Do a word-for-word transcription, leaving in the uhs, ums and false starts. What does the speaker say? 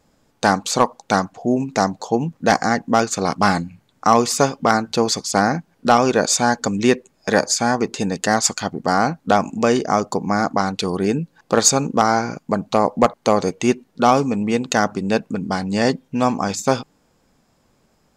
តាមស្រុកតាមភូមិតាមឃុំដែលអាចបើកសាលាបានឲ្យសិស្សបានចូលសិក្សាដោយរក្សាកម្រិតរក្សាវិធានការសុខាភិបាលដើម្បីឲ្យកុមារបានចូលរៀនប្រសិនបើបន្តបិទតទៅទៀតដោយមិនមានការពិនិត្យមិនបានញែកនាំឲ្យសិស្ស